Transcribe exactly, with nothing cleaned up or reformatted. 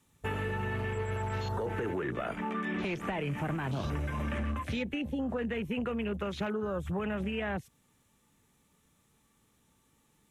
COPE Huelva. Estar informado. siete y cincuenta y cinco minutos. Saludos, buenos días.